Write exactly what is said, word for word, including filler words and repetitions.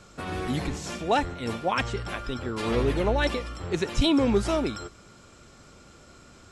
You can select and watch it. I think you're really going to like it. It's at Team Umizoomi.